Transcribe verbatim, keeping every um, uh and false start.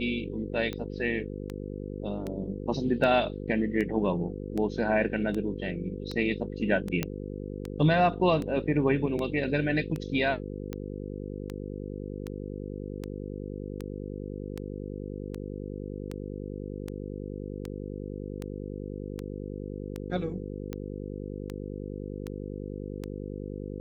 उनका एक सबसे अ, पसंदीदा कैंडिडेट होगा वो वो उसे हायर करना जरूर चाहेंगे, इससे ये सब चीज आती है। तो मैं आपको अ, फिर वही बोलूंगा कि अगर मैंने कुछ किया हेलो।